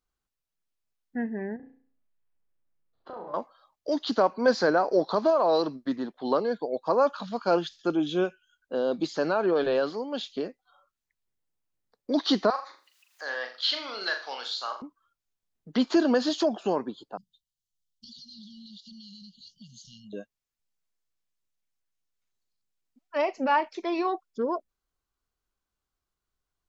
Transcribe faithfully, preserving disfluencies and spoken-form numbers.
Hı hı. Tamam. O kitap mesela o kadar ağır bir dil kullanıyor ki, o kadar kafa karıştırıcı e, bir senaryo ile yazılmış ki, o kitap, e, kimle konuşsam bitirmesi çok zor bir kitap. Evet, belki de yoktu.